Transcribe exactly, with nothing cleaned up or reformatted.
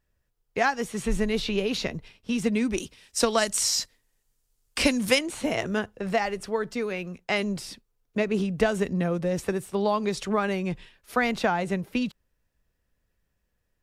Yeah, this is his initiation. He's a newbie. So let's convince him that it's worth doing. And maybe he doesn't know this, that it's the longest running franchise and feature.